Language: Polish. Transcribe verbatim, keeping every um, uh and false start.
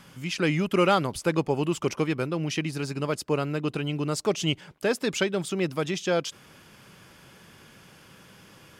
W Wiśle jutro rano. Z tego powodu skoczkowie będą musieli zrezygnować z porannego treningu na skoczni. Testy przejdą w sumie dwadzieścia cztery